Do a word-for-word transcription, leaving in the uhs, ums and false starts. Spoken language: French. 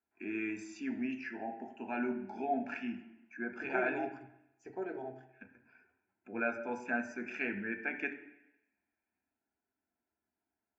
Et si oui, tu remporteras le grand prix. Tu es prêt à aller? C'est quoi le grand prix? Pour l'instant, c'est un secret, mais t'inquiète.